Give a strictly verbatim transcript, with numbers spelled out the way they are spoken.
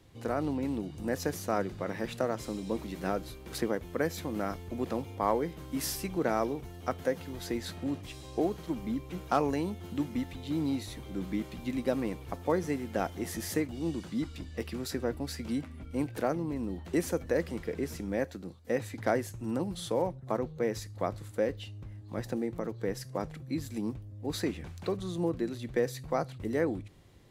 Entrar no menu necessário para a restauração do banco de dados, você vai pressionar o botão Power e segurá-lo até que você escute outro bip além do bip de início, do bip de ligamento. Após ele dar esse segundo bip, é que você vai conseguir entrar no menu. Essa técnica, esse método é eficaz não só para o P S quatro Fat, mas também para o P S quatro Slim, ou seja, todos os modelos de P S quatro ele é útil.